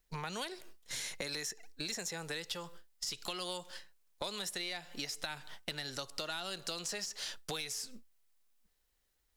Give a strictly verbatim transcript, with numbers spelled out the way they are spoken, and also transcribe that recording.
Manuel. Él es licenciado en Derecho, psicólogo con maestría y está en el doctorado. Entonces, pues